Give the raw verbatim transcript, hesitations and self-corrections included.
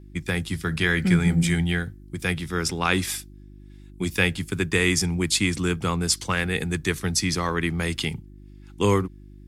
We thank you for Gary Gilliam mm-hmm. Junior We thank you for his life. We thank you for the days in which he has lived on this planet and the difference he's already making. Lord,